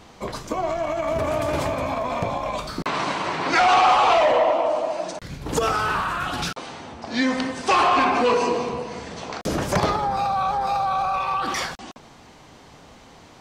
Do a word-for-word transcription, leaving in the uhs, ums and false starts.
No! Fuck! You fucking pussy!